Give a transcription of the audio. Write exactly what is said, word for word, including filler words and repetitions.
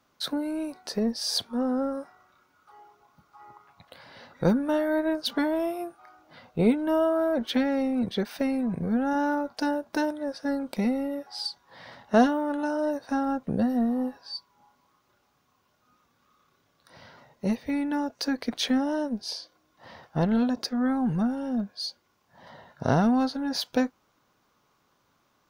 sweetest smile. When my rhythms ring, you know I'll change a thing without that tenderness and kiss. Our life had missed. If you not took a chance and a little romance, I wasn't expecting